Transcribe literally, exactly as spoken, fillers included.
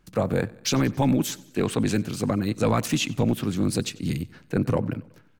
sprawę, przynajmniej pomóc tej osobie zainteresowanej załatwić i pomóc rozwiązać jej ten problem.